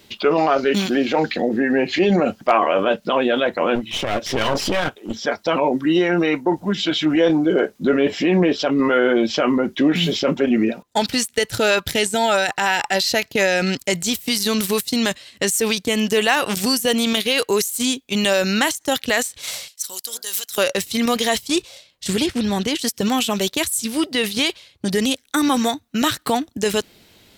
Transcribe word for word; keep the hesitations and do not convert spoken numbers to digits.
Justement, avec mmh. les gens qui ont vu mes films, par, maintenant il y en a quand même qui sont assez anciens, certains ont oublié, mais beaucoup se souviennent de, de mes films et ça me, ça me touche mmh. et ça me fait du bien. En plus d'être présent à, à chaque euh, diffusion de vos films ce week-end-là, vous animerez aussi une masterclass qui sera autour de votre filmographie. Je voulais vous demander justement, Jean Becker, si vous deviez nous donner un moment marquant de votre